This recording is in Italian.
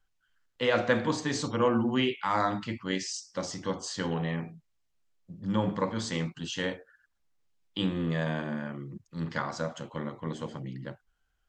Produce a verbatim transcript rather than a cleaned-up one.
E al tempo stesso però lui ha anche questa situazione non proprio semplice in, ehm, in casa, cioè con la, con la sua famiglia.